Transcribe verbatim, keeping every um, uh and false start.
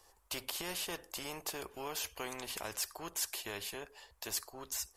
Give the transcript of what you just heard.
Die Kirche diente ursprünglich als Gutskirche des Guts